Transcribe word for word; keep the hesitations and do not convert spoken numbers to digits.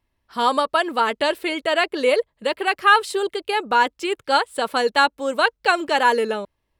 हम अपन वाटर फिल्टरक लेल रखरखाव शुल्ककेँ बातचीत कऽ सफलतापूर्वक कम करा लेलहुँ।